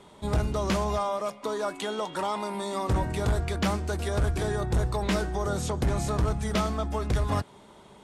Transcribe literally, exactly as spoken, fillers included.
Vendo droga, ahora estoy aquí en los Grammy. Mi hijo no quiere que cante, quiere que yo esté con él. Por eso pienso retirarme porque el